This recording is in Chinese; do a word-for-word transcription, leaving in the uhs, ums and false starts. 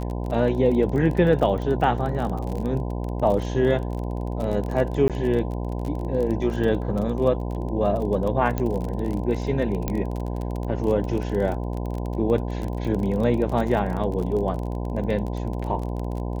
呃，也也不是跟着导师的大方向嘛。我们导师，呃，他就是，呃，就是可能说我我的话是我们这一个新的领域，他说就是给我指指明了一个方向，然后我就往那边去跑。